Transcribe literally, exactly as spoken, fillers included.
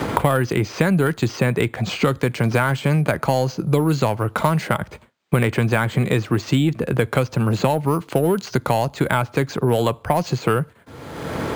requires a sender to send a constructed transaction that calls the resolver contract. When a transaction is received, the custom resolver forwards the call to Aztec's rollup processor,